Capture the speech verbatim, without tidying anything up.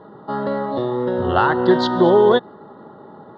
like it's going